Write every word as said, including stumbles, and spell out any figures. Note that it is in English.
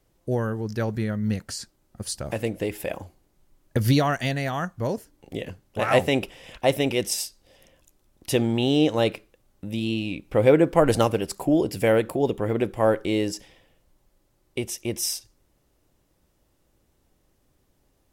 or will there be a mix of stuff? I think they fail. V R and A R, both? Yeah. Wow. I think I think it's, to me, like, the prohibitive part is not that it's cool. It's very cool. The prohibitive part is it's it's